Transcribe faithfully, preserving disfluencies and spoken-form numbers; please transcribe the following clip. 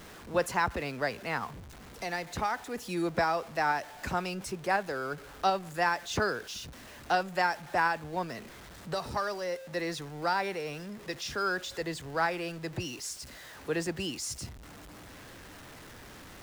what's happening right now. And I've talked with you about that coming together of that church, of that bad woman, the harlot that is riding, the church that is riding the beast. What is a beast?